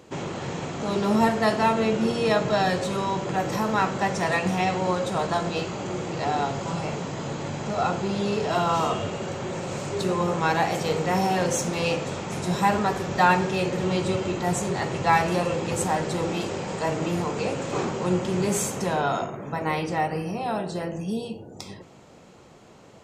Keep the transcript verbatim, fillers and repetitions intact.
तो लोहरदगा में भी अब जो प्रथम आपका चरण है वो चौदह मई को है। तो अभी जो हमारा एजेंडा है उसमें जो हर मतदान केंद्र में जो पीठासीन अधिकारी और उनके साथ जो भी कर्मी होंगे उनकी लिस्ट बनाई जा रही है और जल्द ही